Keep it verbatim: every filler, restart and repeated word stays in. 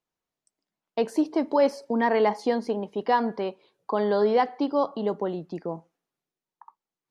Existe pues una relación significante con lo didáctico y lo político.